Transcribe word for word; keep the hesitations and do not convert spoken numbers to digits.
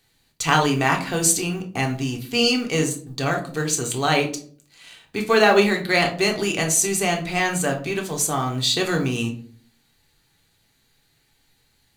Tally Mack hosting, and the theme is Dark versus Light. Before that, we heard Grant Bentley and Suzanne Panza, beautiful song, Shiver Me.